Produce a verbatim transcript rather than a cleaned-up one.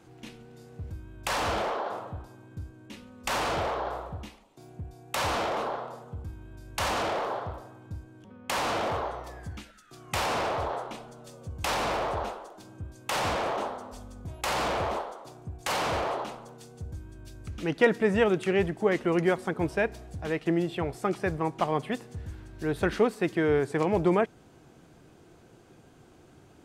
Mais quel plaisir de tirer du coup avec le Ruger cinquante-sept, avec les munitions cinq sept vingt par vingt-huit. La seule chose, c'est que c'est vraiment dommage.